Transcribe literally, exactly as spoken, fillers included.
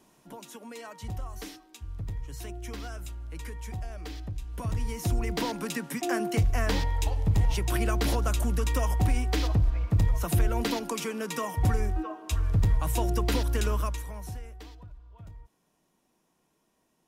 Bande sur mes Adidas. Je sais que tu rêves et que tu aimes. Paris est sous les bombes depuis un T M. J'ai pris la prod à coups de torpille. Ça fait longtemps que je ne dors plus. À force de porter le rap français.